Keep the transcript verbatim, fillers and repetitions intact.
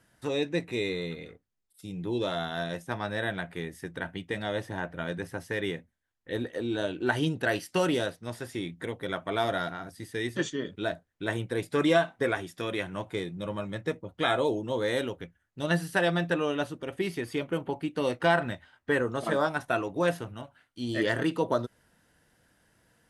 Eso es de que, sin duda, esta manera en la que se transmiten a veces a través de esa serie, el, el- la- las intrahistorias, no sé si creo que la palabra así se Sí, dice, sí. la, las intrahistorias de las historias, ¿no? Que normalmente, pues claro, uno ve lo que, no necesariamente lo de la superficie, siempre un poquito de carne, pero no se Claro, van hasta los huesos, ¿no? Y es exacto. rico cuando